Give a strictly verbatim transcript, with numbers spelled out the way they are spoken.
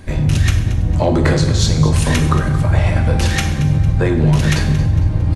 All because of a single photograph. I have it. They want it.